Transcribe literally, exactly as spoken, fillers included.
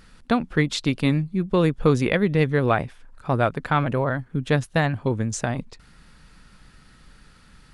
"Don't preach, Deacon. You bully Posey every day of your life," called out the Commodore, who just then hove in sight.